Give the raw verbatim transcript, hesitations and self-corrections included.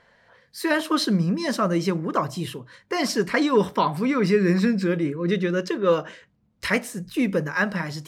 虽然说是明面上的一些舞蹈技术，但是他又仿佛又有一些人生哲理，我就觉得这个台词剧本的安排还是